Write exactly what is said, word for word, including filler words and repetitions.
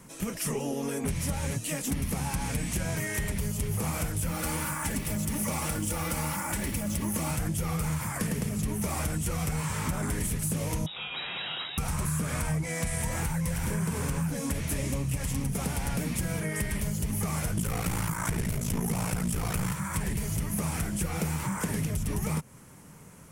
Patrolling and trying to catch me, fighting Jenny, fighting Johnny, fighting Johnny, fighting Johnny, fighting Johnny. My music's so I'm singing, they're hoping that they gon' catch me, fighting Jenny, fighting Johnny, fighting Johnny, fighting Johnny.